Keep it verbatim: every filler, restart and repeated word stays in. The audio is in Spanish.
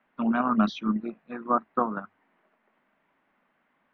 una donación de Edward Toda.